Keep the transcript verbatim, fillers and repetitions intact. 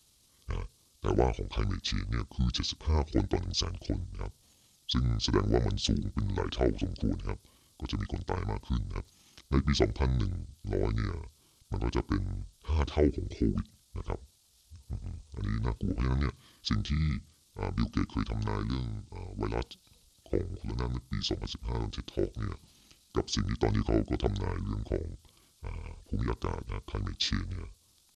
นะแต่ว่าของ climate change เนี่ยคือเจ็ดสิบห้าคนต่อ หนึ่งแสน คนนะครับซึ่งแสดงว่ามันสูงเป็นหลายเท่าสมควรครับก็จะมีคนตายมากขึ้นนะครับในปีสองพันหนึ่งร้อยเนี่ยมันก็จะเป็นห้าเท่าของโควิดนะครับอันนี้น่ากลัวเพราะฉะนั้นเนี่ยสิ่งที่บิลเกตเคยทำนายเรื่องไวรัสของโคโรนาในปีสองพันสิบห้าตอนเท็ดทอล์กเนี่ยกับสิ่งที่ตอนนี้เขาก็ทำนายเรื่องของภูมิอากาศนะ climate change เนี่ย